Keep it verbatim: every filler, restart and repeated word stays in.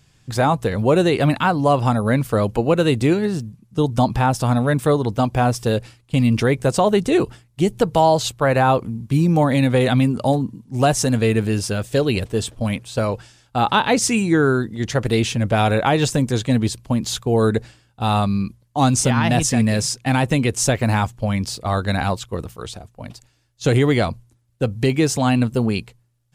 out there. What do they, I mean, I love Hunter Renfroe, but what do they do is little dump pass to Hunter Renfroe, little dump pass to Kenyon Drake. That's all they do. Get the ball spread out, be more innovative. I mean, all, less innovative is uh, Philly at this point. So uh, I, I see your your trepidation about it. I just think there's going to be some points scored um, on some yeah, messiness, and I think its second half points are going to outscore the first half points. So here we go. The biggest line of the week.